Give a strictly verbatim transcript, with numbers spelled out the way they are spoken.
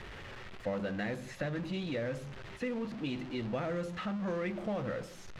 For the next seventeen years, they would meet in various temporary quarters.